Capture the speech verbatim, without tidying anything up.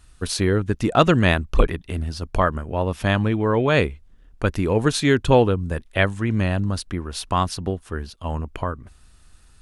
overseer that the other man put it in his apartment while the family were away. But the overseer told him that every man must be responsible for his own apartment.